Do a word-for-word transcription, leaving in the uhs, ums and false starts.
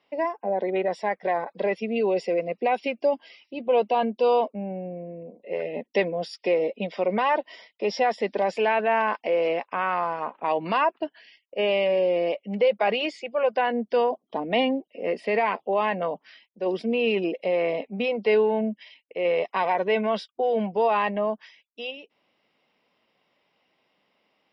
A da Ribeira Sacra recibiu ese beneplácito e, polo tanto, eh, temos que informar que xa se traslada eh, a, ao M A P eh, de París e, polo tanto, tamén eh, será o ano dous mil vinte e un, eh, agardemos un bo ano e